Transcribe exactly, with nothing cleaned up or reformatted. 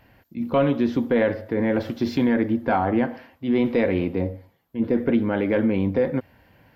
Il coniuge superstite nella successione ereditaria diventa erede, mentre prima legalmente